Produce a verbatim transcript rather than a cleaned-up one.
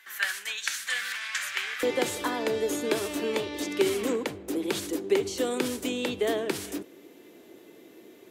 vernichten. Das alles noch nicht genug, berichtet Bild schon wieder.